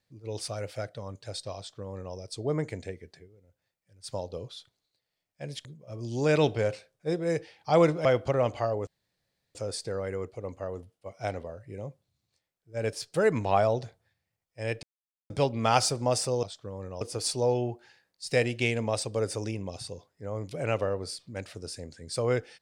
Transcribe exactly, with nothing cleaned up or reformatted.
little side effect on testosterone and all that. So women can take it too in a, in a small dose. And it's a little bit, I would, I would put it on par with a steroid. I would put it on par with Anavar, you know, that it's very mild and it doesn't build massive muscle, testosterone and all. It's a slow, steady gain of muscle, but it's a lean muscle, you know, and Anavar was meant for the same thing. So it,